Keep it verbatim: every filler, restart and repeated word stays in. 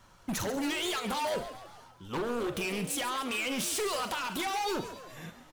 抽鸳鸯刀，鹿顶加冕射大雕。